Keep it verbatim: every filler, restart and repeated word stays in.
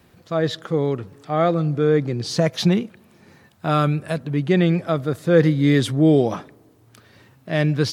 a place called Eilenberg in Saxony, um, at the beginning of the Thirty Years' War. And the